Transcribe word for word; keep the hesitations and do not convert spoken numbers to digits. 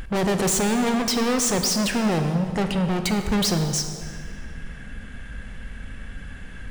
Whether the same raw material substance remain, there can be two persons.